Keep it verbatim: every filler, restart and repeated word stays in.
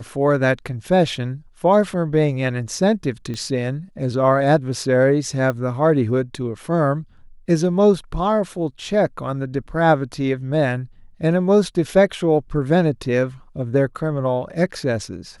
For that confession, far from being an incentive to sin, as our adversaries have the hardihood to affirm, is a most powerful check on the depravity of men and a most effectual preventative of their criminal excesses.